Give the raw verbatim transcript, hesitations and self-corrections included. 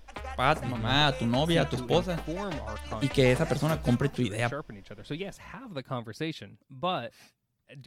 Papá, tu mamá, a tu novia, a tu esposa, y que esa persona compre tu idea.